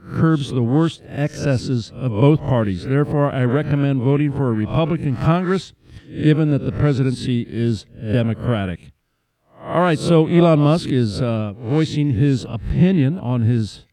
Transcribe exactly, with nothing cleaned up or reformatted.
curbs the worst excesses of both parties. Therefore, I recommend voting for a Republican Congress, given that the presidency is Democratic. All right, so Elon Musk is uh, voicing his opinion on his